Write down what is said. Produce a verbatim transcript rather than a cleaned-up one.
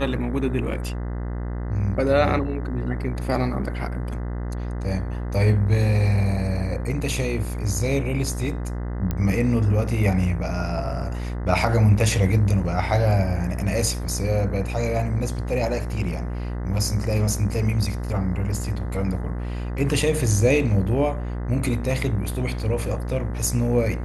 اللي موجودة دلوقتي. مم. فده أنا ممكن هناك، أنت فعلا عندك حق في ده. تمام. طيب آه، انت شايف ازاي الريل استيت، بما انه دلوقتي يعني بقى بقى حاجه منتشره جدا، وبقى حاجه، يعني انا اسف بس هي بقت حاجه يعني الناس بتتريق عليها كتير يعني، مثلا تلاقي مثلا تلاقي ميمز كتير عن الريل استيت والكلام ده كله. انت شايف ازاي الموضوع ممكن يتاخد باسلوب احترافي اكتر، بحيث ان هو